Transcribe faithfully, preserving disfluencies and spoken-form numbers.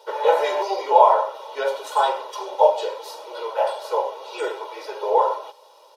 Every room you are, you have to find two objects in your bag. So here it would be the door.